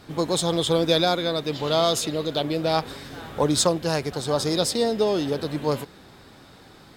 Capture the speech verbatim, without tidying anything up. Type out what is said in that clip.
Este tipo de cosas no solamente alargan la temporada, sino que también da horizontes a que esto se va a seguir haciendo y otro tipo de...